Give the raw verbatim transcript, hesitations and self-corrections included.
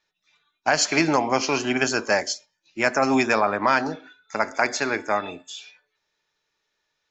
Ha escrit nombrosos llibres de text i ha traduït de l'alemany tractats electrònics.